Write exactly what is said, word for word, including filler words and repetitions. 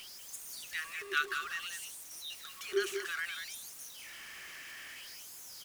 त्यांनी दाखवलेली तिरस्करणी